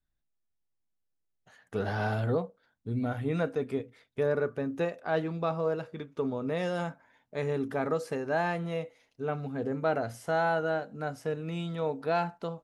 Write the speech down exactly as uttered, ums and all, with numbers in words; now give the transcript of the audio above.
Claro, imagínate que, que de repente hay un bajo de las criptomonedas, eh, el carro se dañe, la mujer embarazada, nace el niño, gastos.